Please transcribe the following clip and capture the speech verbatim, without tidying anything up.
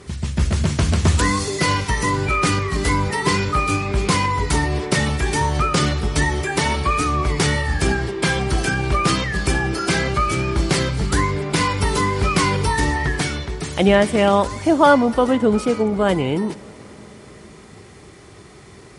안녕하세요. 회화와 문법을 동시에 공부하는